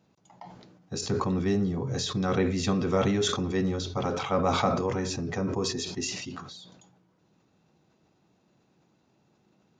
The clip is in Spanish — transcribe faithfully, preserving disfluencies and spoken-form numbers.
Este convenio es una revisión de varios convenios para trabajadores en campos específicos.